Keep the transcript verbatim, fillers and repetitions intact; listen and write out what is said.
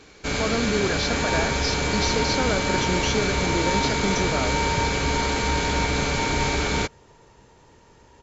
Poden viure separats, i cessa la presumpció de convivència conjugal.